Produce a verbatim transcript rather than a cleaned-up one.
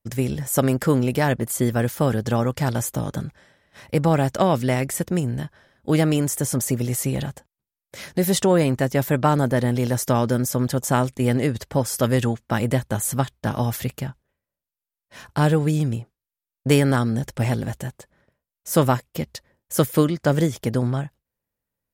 Vill, som min kungliga arbetsgivare föredrar att kalla staden, är bara ett avlägset minne och jag minns det som civiliserat. Nu förstår jag inte att jag förbannade den lilla staden som trots allt är en utpost av Europa i detta svarta Afrika. Aroimi, det är namnet på helvetet. Så vackert, så fullt av rikedomar.